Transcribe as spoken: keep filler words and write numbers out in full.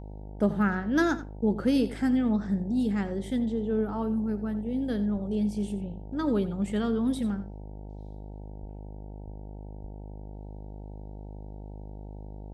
的话，那我可以看那种很厉害的，甚至就是奥运会冠军的那种练习视频，那我也能学到东西吗？